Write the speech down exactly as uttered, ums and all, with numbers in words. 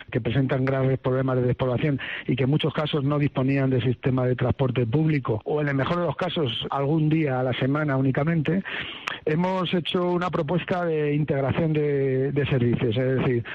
que presentan graves problemas de despoblación y que en muchos casos no disponían de sistema de transporte público, o en el mejor de los casos algún día a la semana únicamente, hemos hecho una propuesta de integración de, de servicios, es decir,